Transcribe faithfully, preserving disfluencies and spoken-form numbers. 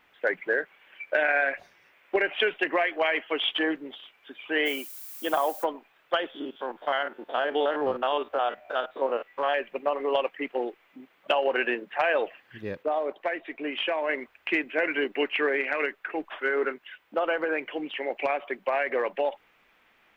stay clear. Uh, but it's just a great way for students to see, you know, from basically from farm to table. Everyone knows that, that sort of phrase, but not a lot of people know what it entails. Yeah. So it's basically showing kids how to do butchery, how to cook food, and not everything comes from a plastic bag or a box.